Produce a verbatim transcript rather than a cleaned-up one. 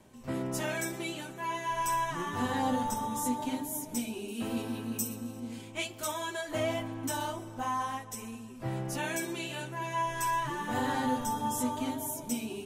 Turn me around. No matter who's against me, ain't gonna let nobody turn me around. No matter who's against me.